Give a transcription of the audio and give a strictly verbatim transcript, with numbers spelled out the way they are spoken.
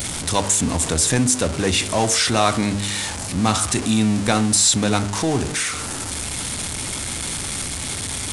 Tropfen auf das Fensterblech aufschlagen, machte ihn ganz melancholisch.